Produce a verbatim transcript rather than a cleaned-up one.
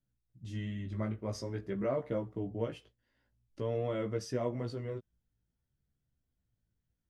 de, de manipulação vertebral, que é algo que eu gosto. Então, é, vai ser algo mais ou menos